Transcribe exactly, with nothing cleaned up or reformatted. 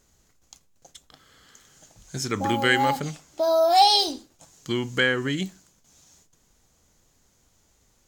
Is it a blueberry muffin? Blueberry. Blueberry.